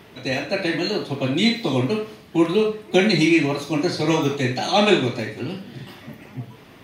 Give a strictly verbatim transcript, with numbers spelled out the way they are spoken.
ಮತ್ತು ಅಂಥ ಟೈಮಲ್ಲಿ ಸ್ವಲ್ಪ ನೀರು ತೊಗೊಂಡು ಕುಡಿದು ಕಣ್ಣು ಹೀಗೆ ಒರೆಸ್ಕೊಂಡ್ರೆ ಸರೋಗುತ್ತೆ ಅಂತ ಆಮೇಲೆ ಗೊತ್ತಾಯ್ತಲ್ಲ.